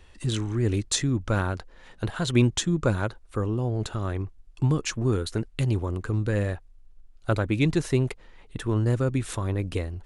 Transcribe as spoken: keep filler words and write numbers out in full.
is really too bad, and has been too bad for a long time, much worse than anyone can bear. And I begin to think it will never be fine again.